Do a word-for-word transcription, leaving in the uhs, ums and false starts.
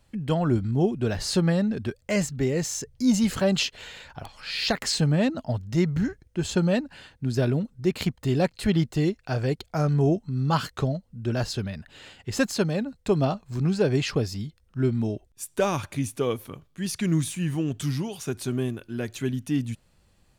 dans le mot de la semaine de S B S Easy French. Alors chaque semaine, en début de semaine, nous allons décrypter l'actualité avec un mot marquant de la semaine. Et cette semaine, Thomas, vous nous avez choisi le mot star, Christophe, puisque nous suivons toujours cette semaine l'actualité du